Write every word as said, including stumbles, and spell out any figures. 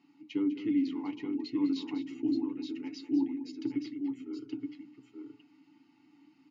Joe Kelly's writing was not as straightforward as Max Fordian's typically preferred.